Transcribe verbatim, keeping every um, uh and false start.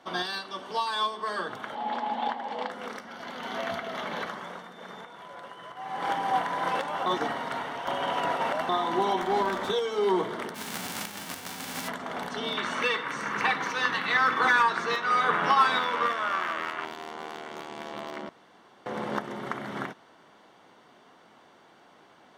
And the flyover. Okay. Uh, World War Two. T six Texan aircrafts in our flyover.